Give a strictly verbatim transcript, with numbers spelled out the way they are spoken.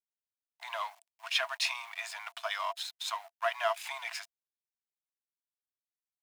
you know, whichever team is in the playoffs. So right now, Phoenix is